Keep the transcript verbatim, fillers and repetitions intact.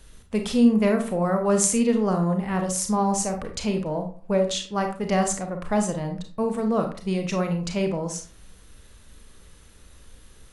The king, therefore, was seated alone at a small separate table, which, like the desk of a president, overlooked the adjoining tables.